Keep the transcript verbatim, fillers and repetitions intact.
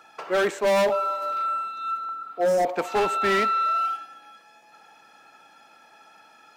very slow, or up to full speed.